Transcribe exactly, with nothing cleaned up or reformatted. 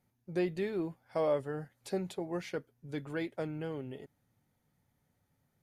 They do, however, tend to worship the Great Unknown.